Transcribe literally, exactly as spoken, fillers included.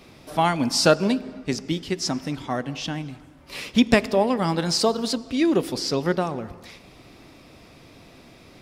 farm when suddenly his beak hit something hard and shiny. He pecked all around it and saw that it was a beautiful silver dollar.